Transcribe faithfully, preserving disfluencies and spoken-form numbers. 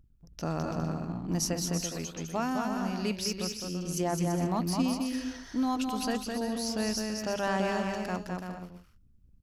не се случва и това, липсват и изяви за емоции, но общо взето се старая така